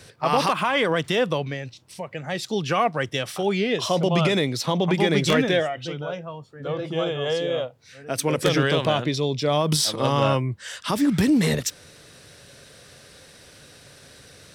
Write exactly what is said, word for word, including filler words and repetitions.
How about uh, the hire right there, though, man? Fucking high school job right there. Four years. Humble beginnings. Humble, humble beginnings, beginnings right there, actually. Big lighthouse right no there. Big lighthouse, yeah, yeah. yeah. Right That's one of Federico Papi's old jobs. Um, how have you been, man? It's